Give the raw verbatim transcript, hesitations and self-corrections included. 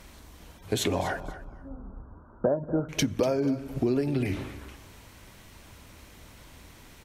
his Lord. Better to bow willingly